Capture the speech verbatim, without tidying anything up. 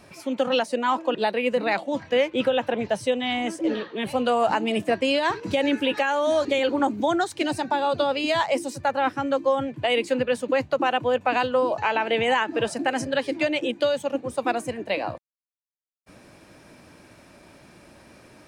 Asuntos relacionados con la ley de reajuste y con las tramitaciones en el fondo administrativas que han implicado que hay algunos bonos que no se han pagado todavía. Eso se está trabajando con la Dirección de Presupuesto para poder pagarlo a la brevedad, pero se están haciendo las gestiones y todos esos recursos van a ser entregados.